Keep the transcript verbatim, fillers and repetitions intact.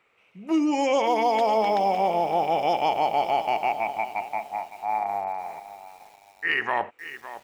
Evil, evil.